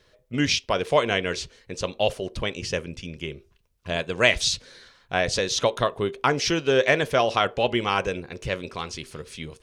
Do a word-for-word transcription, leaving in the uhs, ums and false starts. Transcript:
mooshed by the forty-niners in some awful twenty seventeen game. Uh, the refs, uh, says Scott Kirkwood, I'm sure the N F L hired Bobby Madden and Kevin Clancy for a few of